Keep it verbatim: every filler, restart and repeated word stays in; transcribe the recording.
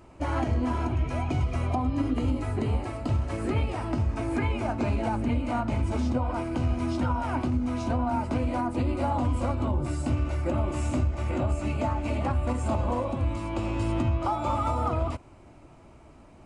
Om det är fler, fler, fler breda flyga men så snår, snår, snår breda flyga om så gross, gross, gross vi är i raffen så hårt.